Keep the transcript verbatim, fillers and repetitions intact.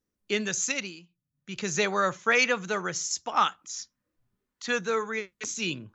in the city because they were afraid of the response to the releasing